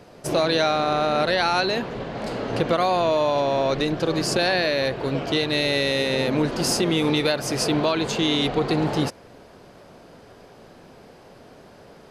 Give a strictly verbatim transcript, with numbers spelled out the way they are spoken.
Storia reale che però dentro di sé contiene moltissimi universi simbolici potentissimi.